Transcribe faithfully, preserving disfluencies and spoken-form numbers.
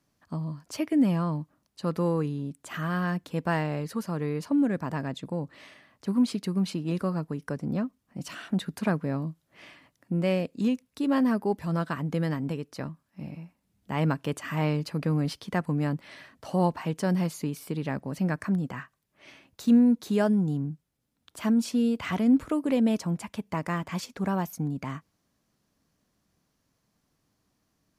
어, 최근에요. 저도 이 자아 개발 소설을 선물을 받아가지고 조금씩 조금씩 읽어가고 있거든요. 참 좋더라고요. 근데 읽기만 하고 변화가 안 되면 안 되겠죠. 예, 나에 맞게 잘 적용을 시키다 보면 더 발전할 수 있으리라고 생각합니다. 김기현님, 잠시 다른 프로그램에 정착했다가 다시 돌아왔습니다.